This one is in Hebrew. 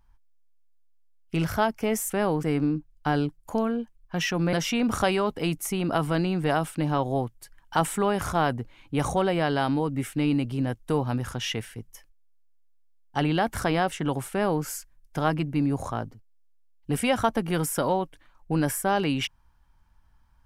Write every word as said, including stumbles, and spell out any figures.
הלכה כספאותם על כל השומר. נשים, חיות, עצים, אבנים ואף נהרות. אף לא אחד יכול היה לעמוד בפני נגינתו המחשפת. עלילת חייו של אורפאוס טרגית במיוחד. לפי אחת הגרסאות הוא נסע לאיש